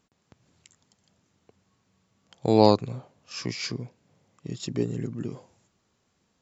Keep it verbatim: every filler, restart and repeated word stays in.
ладно шучу я тебя не люблю